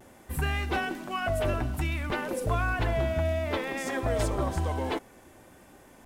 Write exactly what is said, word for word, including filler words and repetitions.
Say that once the tear has fallen. Serious or